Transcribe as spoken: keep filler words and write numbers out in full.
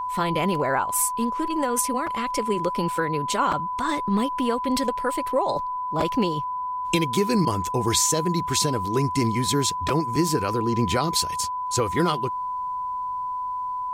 find anywhere else, including those who aren't actively looking for a new job, but might be open to the perfect role, like me. In a given month, over seventy percent of LinkedIn users don't visit other leading job sites. So if you're not looking...